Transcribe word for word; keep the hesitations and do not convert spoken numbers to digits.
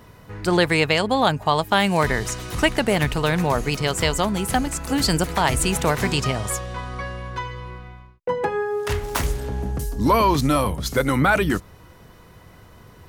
Delivery available on qualifying orders. Click the banner to learn more. Retail sales only. Some exclusions apply. See store for details. Lowe's knows that no matter your